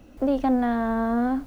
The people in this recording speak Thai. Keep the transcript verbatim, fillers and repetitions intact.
ดีกันนะ